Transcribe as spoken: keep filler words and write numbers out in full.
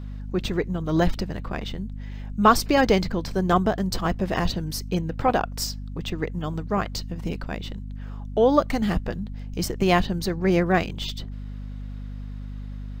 which are written on the left of an equation, must be identical to the number and type of atoms in the products, which are written on the right of the equation. All that can happen is that the atoms are rearranged.